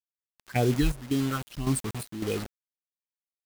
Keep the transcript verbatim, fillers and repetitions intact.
هرگز دیگه اینقدر شانس واسه سود از